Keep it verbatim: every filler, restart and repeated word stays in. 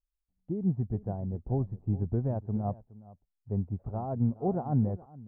Geben Sie bitte eine positive Bewertung ab. Wenn Sie Fragen oder Anmerkungen